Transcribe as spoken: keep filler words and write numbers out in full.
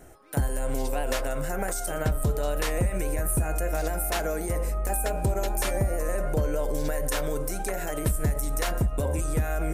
قلم و ورقم همش تنوع داره، میگن سطح قلم فرای تصوراته. بالا اومدم و دیگه حریف ندیدم، باقیم